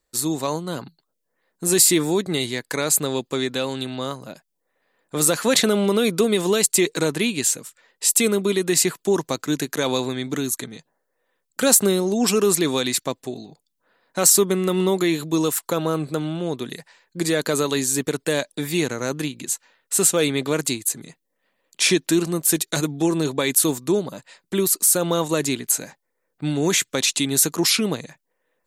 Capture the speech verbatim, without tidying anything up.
зу волнам. За сегодня я красного повидал немало. В захваченном мной доме власти Родригесов стены были до сих пор покрыты кровавыми брызгами. Красные лужи разливались по полу. Особенно много их было в командном модуле, где оказалась заперта Вера Родригес со своими гвардейцами. четырнадцать отборных бойцов дома плюс сама владелица. Мощь почти несокрушимая.